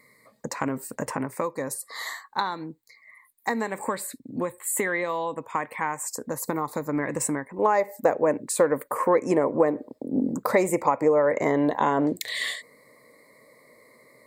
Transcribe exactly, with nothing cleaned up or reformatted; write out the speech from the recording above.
a ton of, a ton of focus. Um, and then of course with Serial, the podcast, the spinoff of Amer- This American Life that went sort of, cra- you know, went crazy popular in, um,